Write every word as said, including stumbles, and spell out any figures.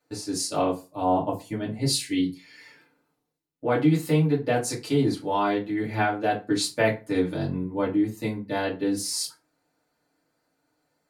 analysis of uh, of human history. Why do you think that that's the case? Why do you have that perspective, and why do you think that is